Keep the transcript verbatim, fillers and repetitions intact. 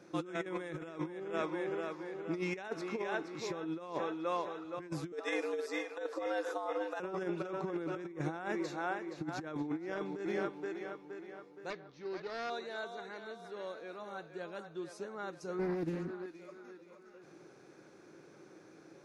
نیت کن انشالله به زودی روزی بکنه خانم برات امضا کنه بری حج، تو جوونی هم بریم و جدای از همه زائرها حداقل دو سه مرتبه بریم.